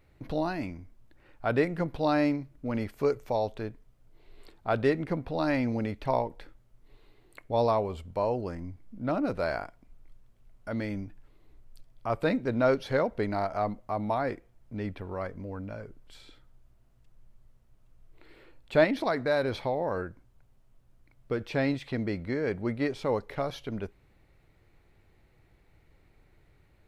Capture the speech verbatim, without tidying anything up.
complain. I didn't complain when he foot faulted. I didn't complain when he talked while I was bowling. None of that. I mean, I think the notes helping. I, I, I might need to write more notes. Change like that is hard, but change can be good. We get so accustomed to